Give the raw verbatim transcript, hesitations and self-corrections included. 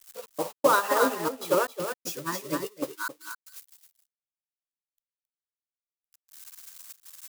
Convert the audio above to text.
跑步啊，还有羽毛球啊，球啊，喜欢哪一类吗？